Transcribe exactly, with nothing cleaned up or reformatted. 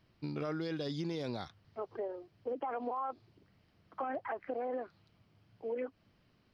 ra le la yine nga okay e ta mo ko asrela we